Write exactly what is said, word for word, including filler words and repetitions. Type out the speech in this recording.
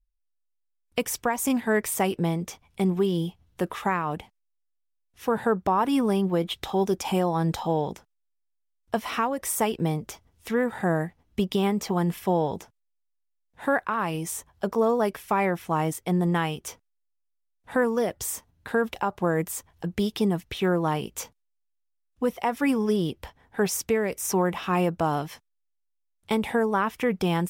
expressing her excitement, and we, the crowd. For her body language told a tale untold of how excitement, through her, began to unfold. Her eyes, aglow like fireflies in the night. Her lips, curved upwards, a beacon of pure light. With every leap, her spirit soared high above, and her laughter danced